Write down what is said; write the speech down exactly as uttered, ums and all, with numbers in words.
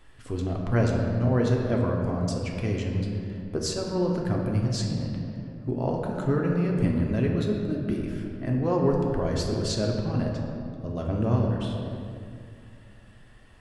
It was not present, nor is it ever upon such occasions, but several of the company had seen it, who all concurred in the opinion that it was a good beef, and well worth the price that was set upon it, eleven dollars.